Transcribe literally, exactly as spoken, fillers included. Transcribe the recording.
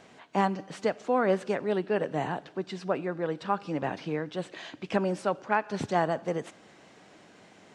And step four is get really good at that, which is what you're really talking about here, just becoming so practiced at it that it's